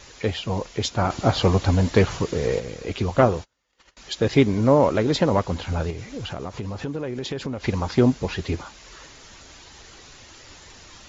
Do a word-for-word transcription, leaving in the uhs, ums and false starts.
eso está absolutamente eh, equivocado. Es decir, no, la Iglesia no va contra nadie. O sea, la afirmación de la Iglesia es una afirmación positiva.